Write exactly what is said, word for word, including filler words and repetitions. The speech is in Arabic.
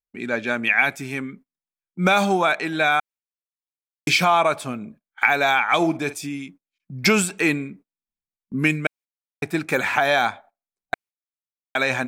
إلى جامعاتهم ما هو إلا إشارة على عودة جزء من تلك الحياة عليها